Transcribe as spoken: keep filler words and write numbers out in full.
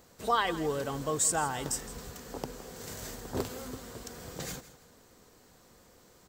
Plywood on both sides.